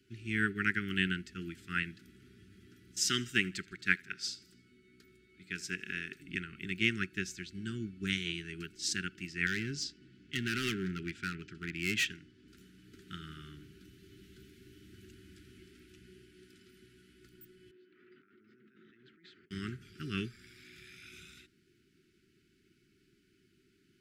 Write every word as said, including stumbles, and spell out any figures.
here. We're not going in until we find something to protect us. Because, uh, you know, in a game like this, there's no way they would set up these areas. In that other room that we found with the radiation, um, on. Hello.